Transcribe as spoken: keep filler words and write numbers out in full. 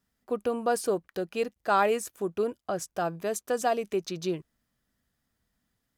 कुटूंब सोंपतकीर काळीज फुटून अस्ताव्यस्त जाली तेची जीण.